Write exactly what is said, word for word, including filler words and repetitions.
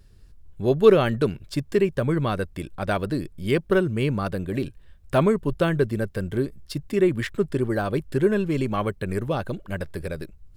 ஒவ்வொரு ஆண்டும் சித்திரை தமிழ் மாதத்தில் அதாவது ஏப்ரல் மே மாதங்களில் தமிழ் புத்தாண்டு தினத்தன்று சித்திரை விஷ்ணுத் திருவிழாவைத் திருநெல்வேலி மாவட்ட நிர்வாகம் நடத்துகிறது.